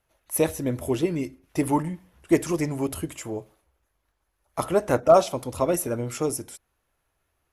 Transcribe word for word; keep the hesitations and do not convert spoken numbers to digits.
Certes, c'est le même projet, mais t'évolues. En tout cas, il y a toujours des nouveaux trucs, tu vois. Alors que là, ta tâche, enfin ton travail, c'est la même chose. C'est tout.